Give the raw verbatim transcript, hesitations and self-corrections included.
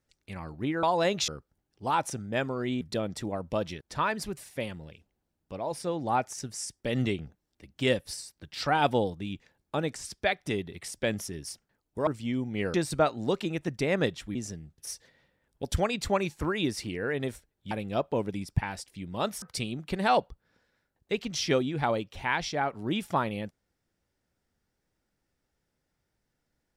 In our Reader All Anxious, lots of memory done to our budget, times with family, but also lots of spending, the gifts, the travel, the unexpected expenses. We're our review mirror, just about looking at the damage we and well, twenty twenty-three is here, and if you're adding up over these past few months, the team can help. They can show you how a cash-out refinance